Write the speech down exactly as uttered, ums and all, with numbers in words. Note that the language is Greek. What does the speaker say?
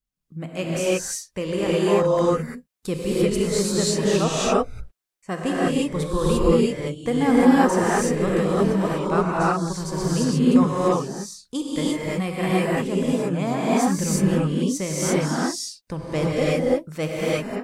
με εξ τελεία org και μπείτε στο σύστημα shop, θα δείτε πως μπορείτε είτε να αγοράσετε εδώ το έντυπο που θα σας μείνει κιόλας, είτε να εγγραφείτε για μια νέα συνδρομή σε εμάς τον πέντε, δέκα